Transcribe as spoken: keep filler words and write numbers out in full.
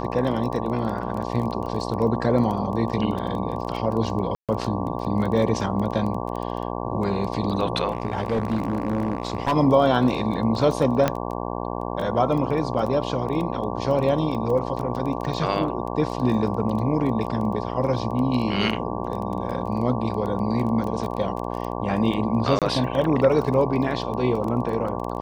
بتتكلم عن ايه تقريبا؟ انا أنا فهمت وحفظت اللي هو بيتكلم عن قضيه ال- التحرش بالاطفال في ال- في المدارس عامه، وفي بالظبط ال- اه في الحاجات دي. و- وسبحان الله يعني ال- المسلسل ده آه، بعد ما خلص بعديها بشهرين او بشهر، يعني اللي هو الفتره اللي فاتت، اكتشفوا اه الطفل اللي الدمنهوري اللي كان بيتحرش بيه مم. ال- الموجه ولا المدير المدرسه بتاعه. يعني اه المسلسل بس كان حلو لدرجه اللي هو بيناقش قضيه، ولا انت ايه رايك؟